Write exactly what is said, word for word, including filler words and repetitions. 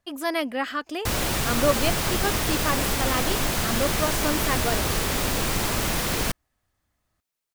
एकजना ग्राहकले हाम्रो व्यक्तिगत सिफारिसका लागि हाम्रो प्रशंसा गरे।